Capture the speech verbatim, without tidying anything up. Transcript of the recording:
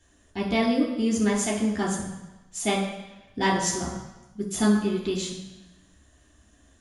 I tell you, he is my second cousin, said Ladislaw with some irritation.